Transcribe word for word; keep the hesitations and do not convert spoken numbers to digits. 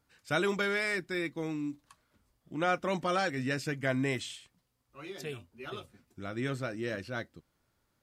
Sale un bebé este, con una trompa larga, ya es el Ganesh. Oye, sí, no, sí. La diosa, yeah, exacto.